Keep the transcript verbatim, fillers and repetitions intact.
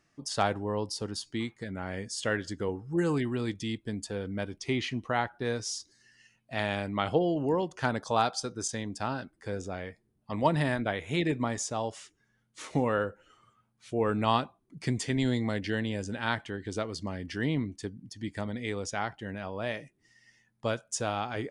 side world, so to speak. And I started to go really, really deep into meditation practice. And my whole world kind of collapsed at the same time because I, on one hand, I hated myself for, for not continuing my journey as an actor, because that was my dream to, to become an A-list actor in L A. But uh, I,